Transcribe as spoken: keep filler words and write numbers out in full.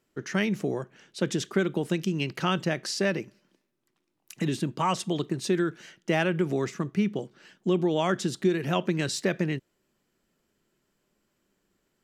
or trained for, such as critical thinking in context setting. It is impossible to consider data divorced from people. Liberal arts is good at helping us step in and